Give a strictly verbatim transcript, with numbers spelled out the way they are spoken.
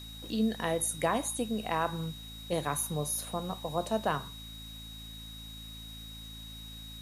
ihn als geistigen Erben Erasmus von Rotterdam.